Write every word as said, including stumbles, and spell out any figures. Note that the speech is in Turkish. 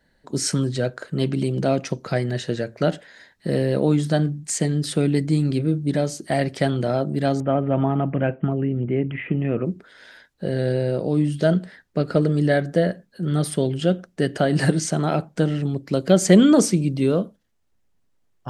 ısınacak, ne bileyim daha çok kaynaşacaklar. Ee, o yüzden senin söylediğin gibi biraz erken daha, biraz daha zamana bırakmalıyım diye düşünüyorum. Ee, o yüzden bakalım ileride nasıl olacak? Detayları sana aktarırım mutlaka. Senin nasıl gidiyor?